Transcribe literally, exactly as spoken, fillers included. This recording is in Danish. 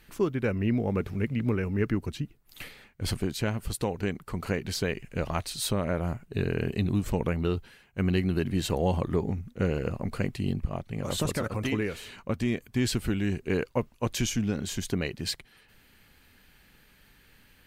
fået det der memo om, at hun ikke lige må lave mere bureaukrati? Altså, hvis jeg forstår den konkrete sag ret, så er der øh, en udfordring med, at man ikke nødvendigvis overholder loven øh, omkring de indberetninger. Og så skal der kontrolleres. Og det, og det, det er selvfølgelig, øh, og, og tilsyneladende systematisk.